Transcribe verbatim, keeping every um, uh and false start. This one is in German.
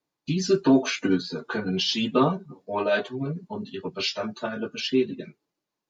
Diese Druckstöße können Schieber, Rohrleitungen und ihre Bestandteile beschädigen.